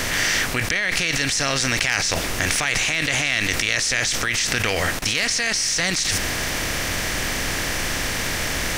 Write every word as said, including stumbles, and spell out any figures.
would barricade themselves in the castle and fight hand-to-hand if the S S breached the door. The S S sensed